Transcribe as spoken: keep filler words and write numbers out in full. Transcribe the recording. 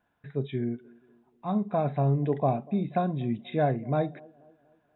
テスト中。アンカーサウンドカー ピーさんじゅういちアイ マイク